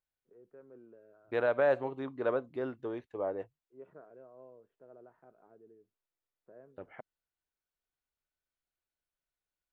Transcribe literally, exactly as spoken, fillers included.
إيه، تعمل آه، جرابات، ممكن تجيب جرابات جلد ويكتب عليها. يحرق عليها، اه اشتغل عليها حرق عادي ليه. فاهم. طب